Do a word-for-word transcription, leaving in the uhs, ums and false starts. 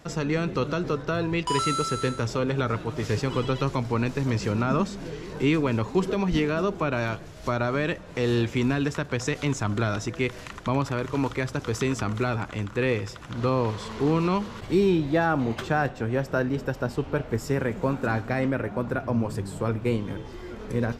Salió en total, total mil trescientos setenta soles la repostización con todos estos componentes mencionados. Y bueno, justo hemos llegado para, para ver el final de esta P C ensamblada. Así que vamos a ver cómo queda esta P C ensamblada en tres, dos, uno. Y ya muchachos, ya está lista esta super P C recontra gamer, recontra homosexual gamer. Mira,